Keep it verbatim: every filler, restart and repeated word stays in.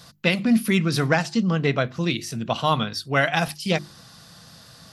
Bankman-Fried was arrested Monday by police in the Bahamas, where F T X